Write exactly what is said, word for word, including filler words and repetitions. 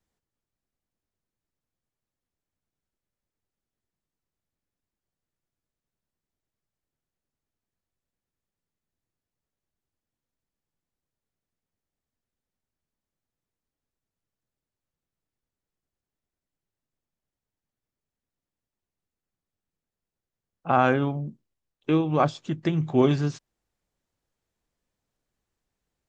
Ah, eu, eu acho que tem coisas